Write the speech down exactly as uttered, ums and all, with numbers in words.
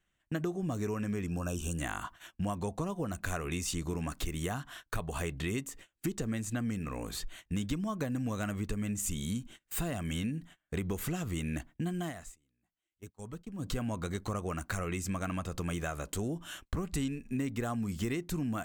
na ndũgũmagĩrwo nĩ mĩrimũ na ihenya. Mwanga ũkoragwo na calories igũrũ makĩria, carbohydrates, vitamins na minerals. Ningĩ mwanga nĩ mwega na vitamin C, thiamine, riboflavin na niacin. Gĩkombe kĩmwe kĩa mwanga gĩkoragwo na calories magana matatũ ma ithathatũ, protein nĩ gramu igĩrĩ turuma